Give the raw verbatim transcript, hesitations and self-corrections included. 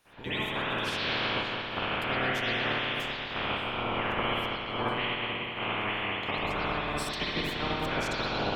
new formats. Uh, actually have uh, working on a podcast film festival.